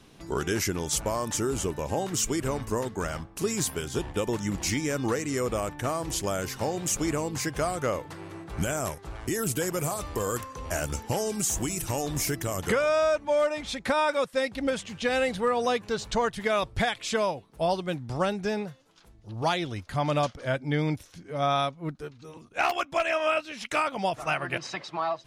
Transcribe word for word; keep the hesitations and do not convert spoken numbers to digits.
For additional sponsors of the Home Sweet Home program, please visit W G N radio dot com slash Home Sweet Home Chicago. Now, here's David Hochberg and Home Sweet Home Chicago. Good morning, Chicago. Thank you, Mister Jennings. We're going to light this torch. We got a packed show. Alderman Brendan Riley coming up at noon. Uh, with the, Elwood Buddy, I'm in Chicago. I'm all flabbergasted. Six miles.